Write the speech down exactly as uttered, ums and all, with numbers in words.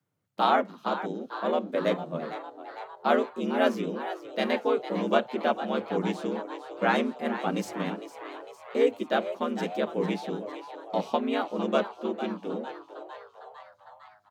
তাৰ ভাষাটো অলপ বেলেগ হয় আৰু ইংৰাজীও তেনেকৈ অনুবাদ কিতাপ মই পঢ়িছোঁ ক্ৰাইম এণ্ড পানিছমেণ্ট এই কিতাপখন যেতিয়া পঢ়িছোঁ অসমীয়া অনুবাদটো কিন্তু